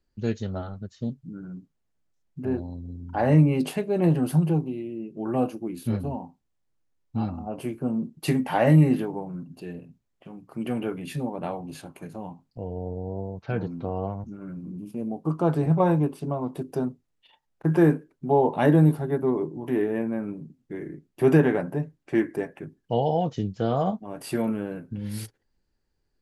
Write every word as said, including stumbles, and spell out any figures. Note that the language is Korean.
힘들지만, 그치? 음. 근데 어, 다행히 최근에 좀 성적이 올라주고 음, 있어서 아, 음, 아직은 지금 다행히 조금 이제 좀 긍정적인 신호가 나오기 시작해서 오, 잘 좀 됐다. 음, 이게 뭐 끝까지 해봐야겠지만 어쨌든 그때 뭐 아이러니하게도 우리 애는 그 교대를 간대 교육대학교 어, 진짜? 어, 지원을 음,